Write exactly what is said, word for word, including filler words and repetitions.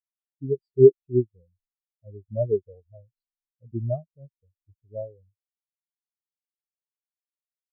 He went straight to his room at his mother's old house, and did not breakfast with the Rowlands.